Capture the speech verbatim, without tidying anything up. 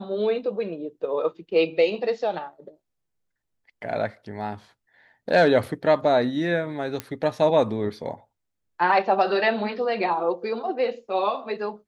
muito bonito. Eu fiquei bem impressionada. Caraca, que massa. É, eu já fui pra Bahia, mas eu fui pra Salvador só. Ai, Salvador é muito legal. Eu fui uma vez só, mas eu